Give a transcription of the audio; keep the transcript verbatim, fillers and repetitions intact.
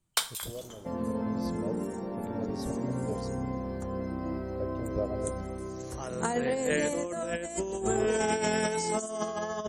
Usualmente Smith alrededor de tu mesa